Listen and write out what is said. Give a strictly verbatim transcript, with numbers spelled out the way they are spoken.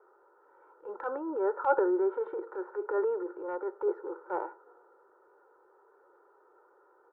In coming years, how the relationship specifically with the United States will fare.